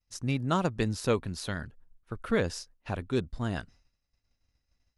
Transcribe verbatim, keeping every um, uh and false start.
need not have been so concerned, for Chris had a good plan.